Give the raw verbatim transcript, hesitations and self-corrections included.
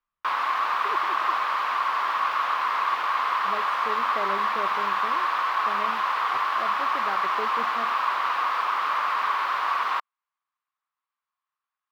Natural talent कहते हैं इसे। कमेंट, अब से बात है, कोई कुछ